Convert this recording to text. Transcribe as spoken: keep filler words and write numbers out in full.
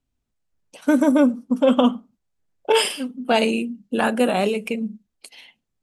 भाई लग रहा है लेकिन।